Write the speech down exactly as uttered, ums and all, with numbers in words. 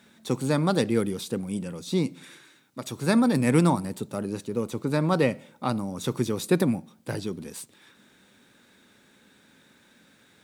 直前まで料理をしてもいいだろうし、まあ、直前まで寝るのはねちょっとあれですけど、直前まであの食事をしてても大丈夫です。